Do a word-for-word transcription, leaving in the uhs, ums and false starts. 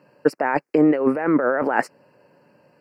back in November of last year.